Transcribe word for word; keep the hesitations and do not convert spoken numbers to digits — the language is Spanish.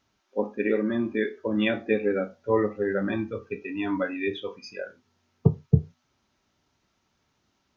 Posteriormente, Oñate redactó los reglamentos que tenían validez oficial.